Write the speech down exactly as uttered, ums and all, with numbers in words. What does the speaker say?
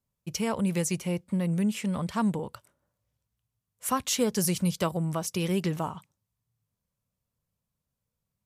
Militäruniversitäten in München und Hamburg. Fahd scherte sich nicht darum, was die Regel war.